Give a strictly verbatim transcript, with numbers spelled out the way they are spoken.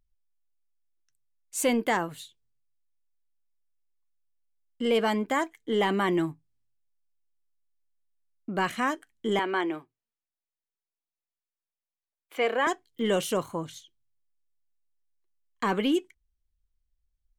Sentaos. Levantad la mano. Bajad la mano. Cerrad los ojos. Abrid